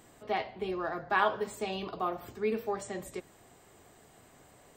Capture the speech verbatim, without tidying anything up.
that they were about the same, about a three to four cents difference.